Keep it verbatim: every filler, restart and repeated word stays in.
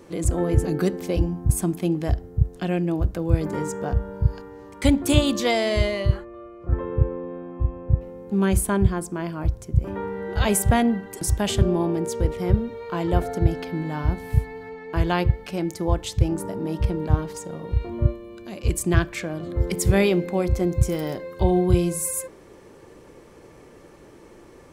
is always a good thing, something that, I don't know what the word is, but contagious. My son has my heart today. I spend special moments with him. I love to make him laugh. I like him to watch things that make him laugh, so it's natural. It's very important to always